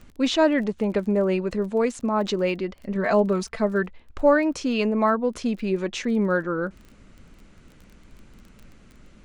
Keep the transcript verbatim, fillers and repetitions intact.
We shuddered to think of Millie, with her voice modulated and her elbows covered, pouring tea in the marble teepee of a tree murderer.